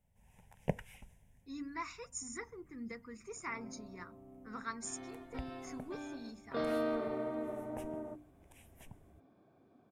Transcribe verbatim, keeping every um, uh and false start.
يما حيت زات n temdakelt-is Ɛelǧiya, dɣa meskint tewwi tiyita.